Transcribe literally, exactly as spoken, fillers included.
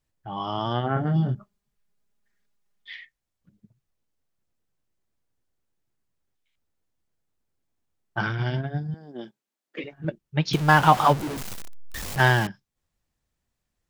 อ๋ออ่าไม่ไม่คิดมากเอาเอาอ่า